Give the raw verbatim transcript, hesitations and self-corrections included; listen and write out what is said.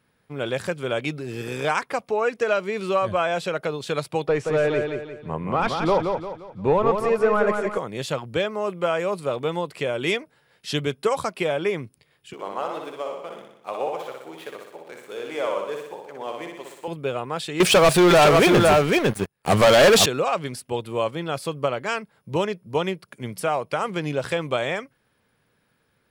ללכת ולהגיד רק הפועל תל אביב זו הבעיה של הכדור של הספורט הישראלי. ממש לא. בואו נוציא את זה מהלקסיקון. יש הרבה מאוד בעיות והרבה מאוד קהלים שבתוך הקהלים, שוב אמרנו את זה כבר פעמים, הרוב השפוי של הספורט הישראלי, האוהדי ספורט, הם אוהבים פה ספורט ברמה שאי אפשר אפילו להבין את זה. אבל האלה שלא אוהבים ספורט ואוהבים לעשות בלגן, בואו נמצא אותם ונלחם בהם.